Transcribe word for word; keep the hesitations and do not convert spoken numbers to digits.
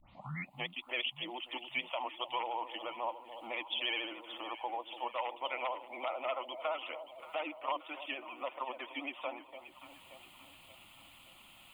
Nevyšli ústupci, samozrejme to očigledno neće rukovodstvo da otvoreno narodu kaže. Taj proces je zapravo definisan